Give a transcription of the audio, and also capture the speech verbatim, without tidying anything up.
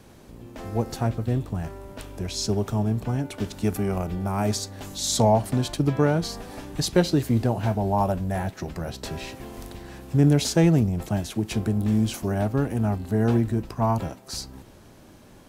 What type of implant? There's silicone implants, which give you a nice softness to the breast, especially if you don't have a lot of natural breast tissue. And then there's saline implants, which have been used forever and are very good products.